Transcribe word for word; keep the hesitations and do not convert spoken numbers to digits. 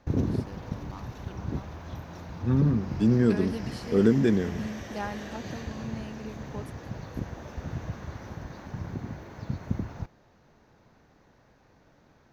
Sevdim ben bu durumu. Hmm, bilmiyordum. Öyle bir şey Öyle mi deniyormuş? duydum. Yani hatta bununla ilgili bir post.